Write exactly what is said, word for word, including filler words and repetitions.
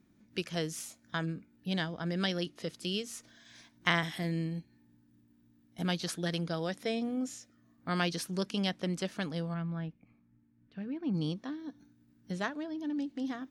because I'm, you know, I'm in my late fifties, and am I just letting go of things, or am I just looking at them differently where I'm like, do I really need that? Is that really going to make me happy?